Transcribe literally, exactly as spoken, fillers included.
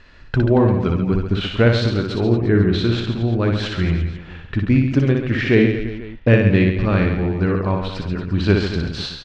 to warm them with the stress of its own irresistible life stream, to beat them into shape and make pliable their obstinate resistance.